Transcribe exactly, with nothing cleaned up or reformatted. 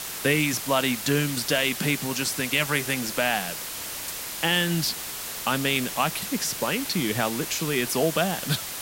These bloody doomsday people just think everything's bad. And, I mean, I can explain to you how literally it's all bad.